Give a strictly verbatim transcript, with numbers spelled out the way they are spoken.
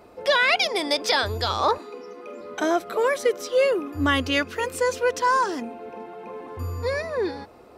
garden in the jungle. Of course it's you, my dear Princess Rattan. Hmm.